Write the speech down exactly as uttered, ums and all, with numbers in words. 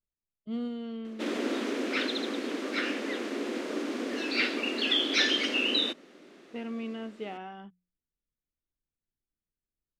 Mm, terminas ya.